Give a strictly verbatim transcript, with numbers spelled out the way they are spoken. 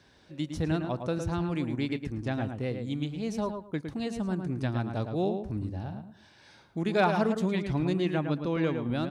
니체는 어떤 사물이 우리에게 등장할 때 이미 해석을 통해서만 등장한다고 봅니다. 우리가 하루 종일 겪는 일을 한번 떠올려 보면